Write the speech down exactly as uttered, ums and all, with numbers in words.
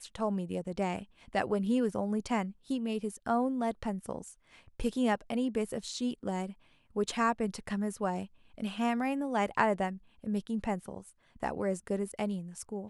told me the other day that when he was only ten, he made his own lead pencils, picking up any bits of sheet lead which happened to come his way, and hammering the lead out of them and making pencils that were as good as any in the school.